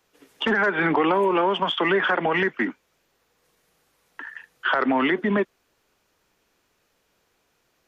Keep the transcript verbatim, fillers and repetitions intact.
Κύριε Χατζηνικολάου, ο λαός μας το λέει χαρμολύπη. Χαρμολύπη με